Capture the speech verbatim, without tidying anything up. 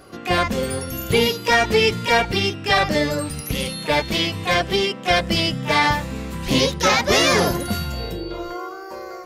Peek-a-boo, peek-a-peek-a-peek-a-boo. Peek-a-peek-a-peek-a-peek-a. Peek-a-boo!